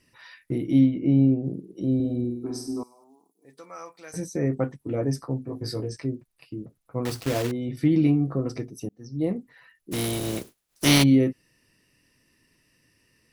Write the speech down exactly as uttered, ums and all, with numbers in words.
Y, y, y, y, pues no, he tomado clases eh, particulares con profesores que, que- con los que hay feeling, con los que te sientes bien. Y, y